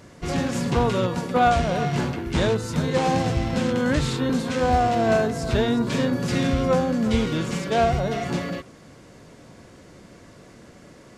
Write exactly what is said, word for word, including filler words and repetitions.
Just full of pride, ghostly apparitions rise, changed into a new disguise.